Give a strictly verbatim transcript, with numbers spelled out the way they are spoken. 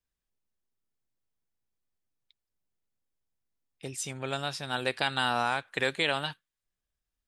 El símbolo nacional de Canadá, creo que era una,